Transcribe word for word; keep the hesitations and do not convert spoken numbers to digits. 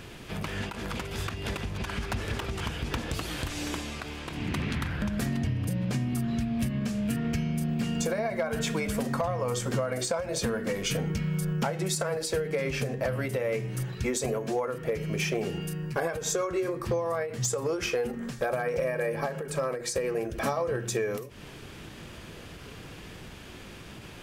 Today I got a tweet from Carlos regarding sinus irrigation. I do sinus irrigation every day using a water pick machine. I have a sodium chloride solution that I add a hypertonic saline powder to.